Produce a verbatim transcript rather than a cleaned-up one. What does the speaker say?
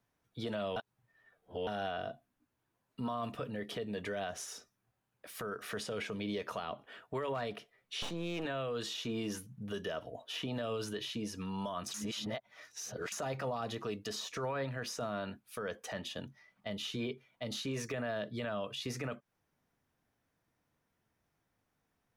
you know, uh, mom putting her kid in a dress for, for social media clout. We're like, she knows she's the devil. She knows that she's monstrous, psychologically destroying her son for attention. And she, and she's gonna, you know, she's gonna